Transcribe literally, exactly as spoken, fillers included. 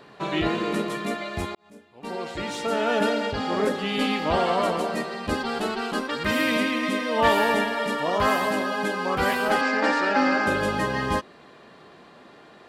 Moři se prodívá, milová mne a čeře.